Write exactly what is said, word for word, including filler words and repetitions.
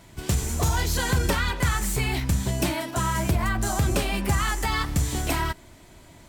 Больше на такси не поеду никогда. Я...